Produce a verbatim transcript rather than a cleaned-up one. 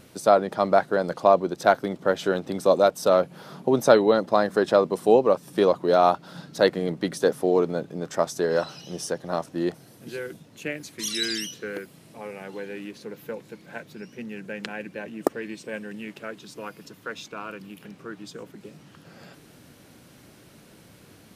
starting to come back around the club with the tackling pressure and things like that. So I wouldn't say we weren't playing for each other before, but I feel like we are taking a big step forward in the in the trust area in this second half of the year. Is there a chance for you to, I don't know, whether you sort of felt that perhaps an opinion had been made about you previously under a new coach, it's like it's a fresh start and you can prove yourself again?